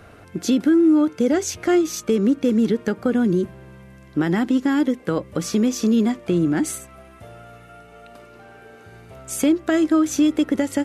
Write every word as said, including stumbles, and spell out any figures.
自分を照らし返して見てみるところに学びがあるとお示しになっています。先輩が教えてくださっ